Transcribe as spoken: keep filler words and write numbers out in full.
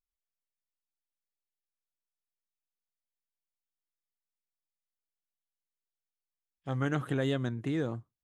A menos que le haya mentido.